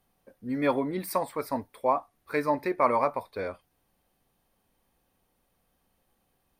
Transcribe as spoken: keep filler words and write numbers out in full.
numéro mille cent soixante-trois, présenté par le rapporteur.